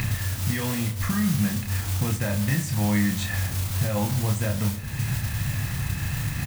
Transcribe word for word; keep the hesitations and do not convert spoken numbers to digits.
The only improvement was that this voyage held was that the